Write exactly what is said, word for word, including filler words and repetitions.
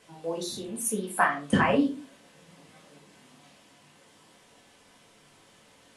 唔會顯示繁體。